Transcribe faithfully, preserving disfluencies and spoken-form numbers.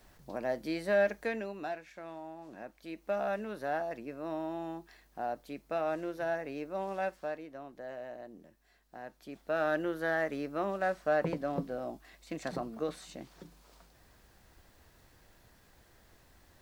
Voilà dix heures que nous marchons, à petits pas nous arrivons, à petits pas nous arrivons la faridondaine, à petits pas nous arrivons la faridondon. C'est une chanson de gauche.